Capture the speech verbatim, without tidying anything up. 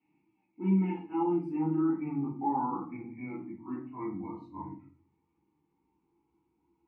We met Alexander in the bar and had a great time last night.